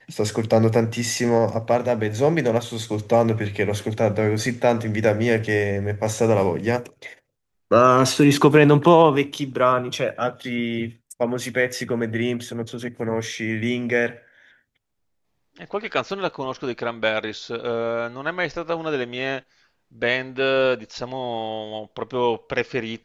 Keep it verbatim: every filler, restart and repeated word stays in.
Sto ascoltando tantissimo, a parte, vabbè, Zombie non la sto ascoltando perché l'ho ascoltata così tanto in vita mia che mi è passata la voglia. Ma sto riscoprendo un po' vecchi brani, cioè altri famosi pezzi come Dreams, non so se conosci, Linger. E qualche canzone la conosco dei Cranberries, eh, non è mai stata una delle mie band, diciamo, proprio preferite